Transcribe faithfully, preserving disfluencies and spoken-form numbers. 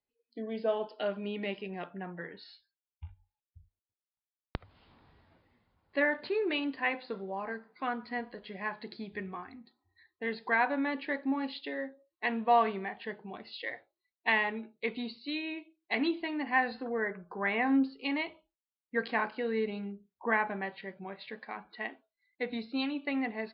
the result of me making up numbers. There are two main types of water content that you have to keep in mind. There's gravimetric moisture and volumetric moisture. And if you see anything that has the word grams in it, you're calculating gravimetric moisture content. If you see anything that has